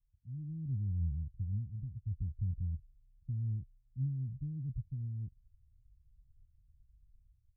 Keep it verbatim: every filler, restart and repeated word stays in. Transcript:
I really, really like it, and that, that's a big problem. So, you know, big up a sale.